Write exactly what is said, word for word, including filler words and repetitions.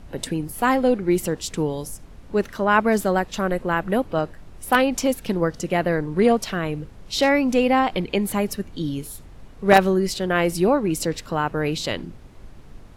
between siloed research tools. With Collabra's electronic lab notebook, scientists can work together in real time, sharing data and insights with ease. Revolutionize your research collaboration.